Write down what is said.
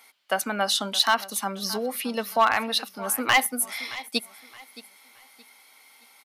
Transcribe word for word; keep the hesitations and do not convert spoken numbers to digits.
dass man das schon schafft. Das haben so viele vor einem geschafft und das sind meistens die